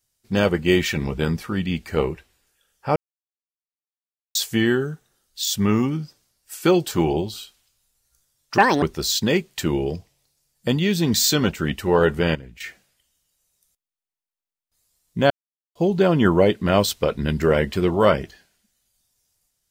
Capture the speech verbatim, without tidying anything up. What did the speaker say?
Navigation within three D Coat. How Sphere, Smooth, Fill Tools, Drawing with the Snake tool, and using symmetry to our advantage. Now, hold down your right mouse button and drag to the right.